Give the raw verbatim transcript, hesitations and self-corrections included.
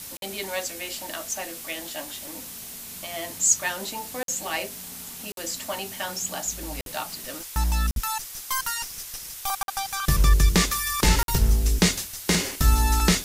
Indian reservation outside of Grand Junction, and scrounging for his life. He was twenty pounds less when we adopted him.